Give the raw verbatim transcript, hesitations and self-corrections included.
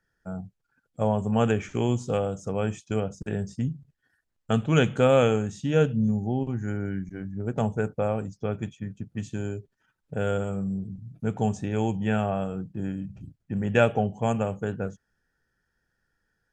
euh, avancement des choses, ça, ça va juste rester ainsi. Dans tous les cas, euh, s'il y a de nouveau, je, je, je vais t'en faire part, histoire que tu, tu puisses euh, me conseiller ou bien euh, de, de m'aider à comprendre en fait la